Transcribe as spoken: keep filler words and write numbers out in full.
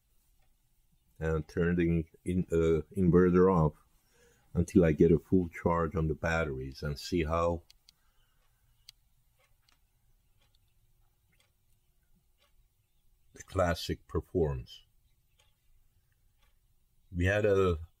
and turn the in, uh, inverter off until I get a full charge on the batteries and see how the Classic performs. We had a